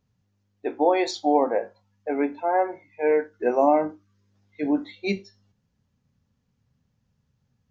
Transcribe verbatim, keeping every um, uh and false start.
The boy swore that, every time he heard the alarm, he would hit